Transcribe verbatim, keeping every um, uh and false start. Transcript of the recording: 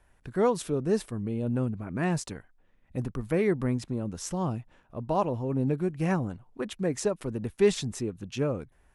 The girls fill this for me unknown to my master, and the purveyor brings me on the sly a bottle holding a good gallon, which makes up for the deficiency of the jug.